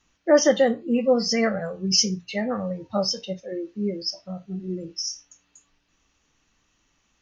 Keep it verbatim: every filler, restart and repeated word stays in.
Resident Evil Zero received generally positive reviews upon release.